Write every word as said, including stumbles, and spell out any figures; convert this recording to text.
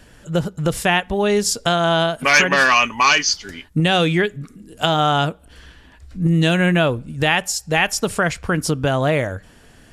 The the Fat Boys. Uh, Nightmare Freddy... on My Street. No, you're. Uh, no, no, no. That's that's the Fresh Prince of Bel-Air.